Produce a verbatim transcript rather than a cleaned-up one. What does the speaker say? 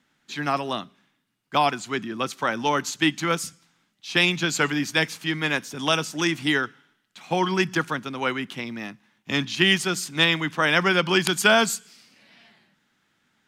You're not alone. God is with you. Let's pray. Lord, speak to us. Change us over these next few minutes and let us leave here totally different than the way we came in. In Jesus' name we pray. And everybody that believes it says,